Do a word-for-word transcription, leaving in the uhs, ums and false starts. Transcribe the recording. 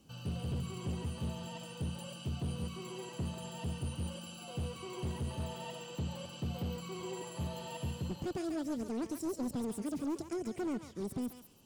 Préparez-vous à vivre dans l'euphorie une expérience radiophonique hors du commun, en l'espace.